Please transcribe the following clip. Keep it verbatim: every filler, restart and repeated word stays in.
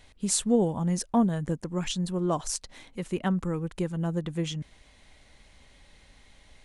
He swore on his honor that the Russians were lost if the emperor would give another division.